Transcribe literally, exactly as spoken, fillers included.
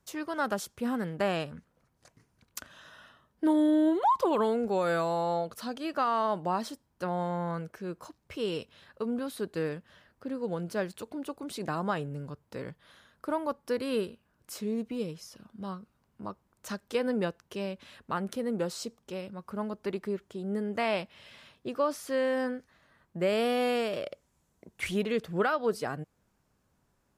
출근하다시피 하는데 너무 더러운 거예요. 자기가 마셨던 그 커피, 음료수들, 그리고 뭔지 알지? 조금 조금씩 남아있는 것들. 그런 것들이 질비해 있어요. 막, 막, 작게는 몇 개, 많게는 몇십 개, 막 그런 것들이 그렇게 있는데, 이것은 내 뒤를 돌아보지 않,